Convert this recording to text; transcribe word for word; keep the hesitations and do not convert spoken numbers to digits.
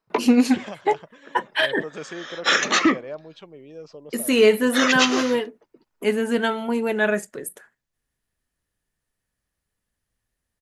Entonces sí, creo que no cambiaría mucho mi vida, solo Sí, saber esa es una muy buena, esa es una muy buena respuesta.